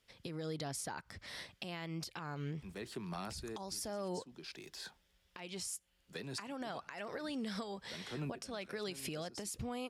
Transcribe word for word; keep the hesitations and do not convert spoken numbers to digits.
It really does suck. And um, in welchem Maße also, sich zugesteht. I just, I don't know. I don't really know what to like really feel at this point.